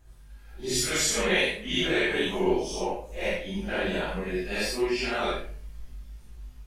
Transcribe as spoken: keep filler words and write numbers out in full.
L'espressione vivere pericoloso è in italiano nel testo originale.